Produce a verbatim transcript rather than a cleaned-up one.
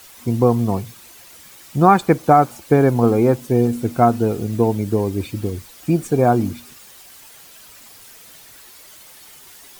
schimbăm noi. Nu așteptați pere mălăiețe să cadă în două mii douăzeci și doi. Fiți realiști.